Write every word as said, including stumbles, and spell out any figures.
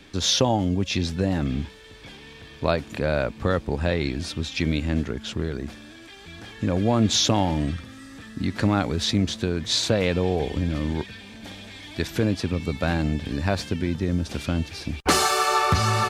The song which is them, like uh, Purple Haze, was Jimi Hendrix, really. You know, one song you come out with seems to say it all, you know, definitive of the band. It has to be Dear Mister Fantasy.